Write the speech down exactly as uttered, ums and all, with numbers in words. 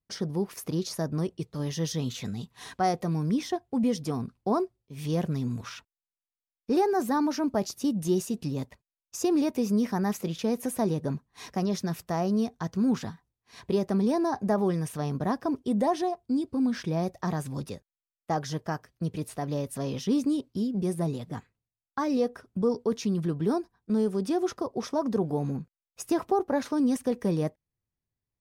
лучше двух встреч с одной и той же женщиной. Поэтому Миша убежден, он верный муж. Лена замужем почти десять лет. Семь лет из них она встречается с Олегом, конечно, втайне от мужа. При этом Лена довольна своим браком и даже не помышляет о разводе. Так же, как не представляет своей жизни и без Олега. Олег был очень влюблен, но его девушка ушла к другому. С тех пор прошло несколько лет.